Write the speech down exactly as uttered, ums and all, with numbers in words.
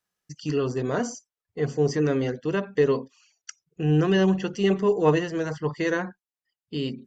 kilos de más en función a mi altura, pero no me da mucho tiempo o a veces me da flojera y